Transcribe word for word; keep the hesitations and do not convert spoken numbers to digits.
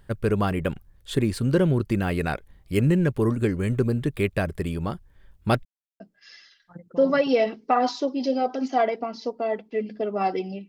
பெருமானிடம் ஸ்ரீ சுந்தரமூர்த்தி நாயனார் என்னென்ன பொருள்கள் வேண்டுமென்று கேட்டார் தெரியுமா? मत तो वही है, पाँच सौ की जगह अपन साढ़े पाँच सौ कार्ड प्रिंट करवा देंगे।